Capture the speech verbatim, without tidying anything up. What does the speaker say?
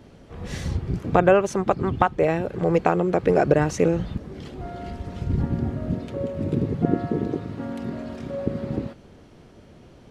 Padahal sempat empat ya Mumi tanam tapi nggak berhasil.